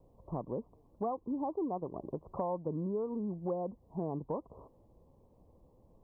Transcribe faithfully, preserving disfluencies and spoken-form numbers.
published. Well, he has another one. It's called The Nearly Wed Handbook.